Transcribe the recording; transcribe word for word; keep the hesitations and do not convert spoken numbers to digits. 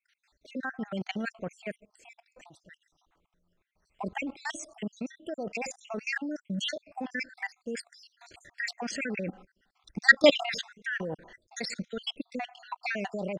un noventa y nueve por ciento de los casos. Por tanto, es el momento de que este gobierno dé una respuesta responsable, ya que el resultado de su política equivocada de